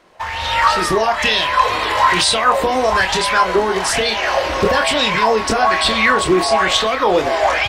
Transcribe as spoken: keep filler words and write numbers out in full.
She's locked in. We saw her fall on that dismounted Oregon State, but that's really the only time in two years we've seen her struggle with it.